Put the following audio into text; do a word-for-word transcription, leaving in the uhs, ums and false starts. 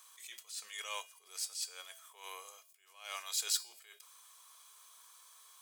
ekipo sem igral, tako da sem se nekako privajal na vse skupaj.